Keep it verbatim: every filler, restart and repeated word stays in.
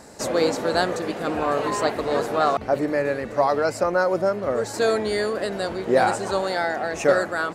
Ways for them to become more recyclable as well. Have you made any progress on that with them? Or? We're so new in that we yeah. this is only our, our sure. third round.